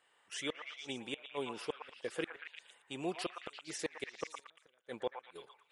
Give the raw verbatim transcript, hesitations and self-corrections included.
un invierno inusualmente frío y muchos dicen que todo será temporario.